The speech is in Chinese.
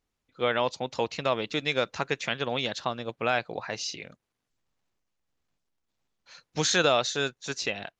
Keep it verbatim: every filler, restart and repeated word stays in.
歌，然后从头听到尾，就那个他跟权志龙演唱的那个 Black 我还行。不是的，是之前